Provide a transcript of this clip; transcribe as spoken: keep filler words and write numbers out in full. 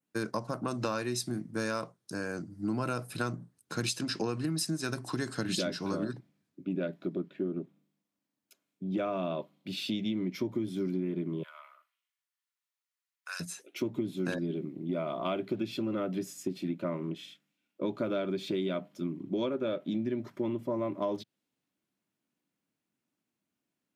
eee, apartman daire ismi veya, eee, numara filan karıştırmış olabilir misiniz ya da kurye Bir karıştırmış dakika, olabilir. bir dakika bakıyorum. Ya bir şey diyeyim mi? Çok özür dilerim ya. Evet. Çok özür Evet. dilerim. Ya arkadaşımın adresi seçili kalmış. O kadar da şey yaptım. Bu arada indirim kuponunu falan alacağım.